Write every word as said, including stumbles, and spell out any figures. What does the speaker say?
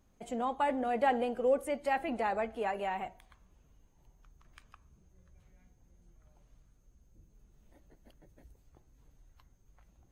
H नौ पर Noida link road से traffic divert किया गया है।